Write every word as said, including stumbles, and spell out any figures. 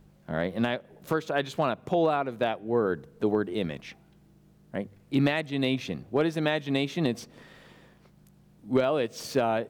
All right, and I, first I just want to pull out of that word, the word image, right? Imagination. What is imagination? It's, well, it's uh,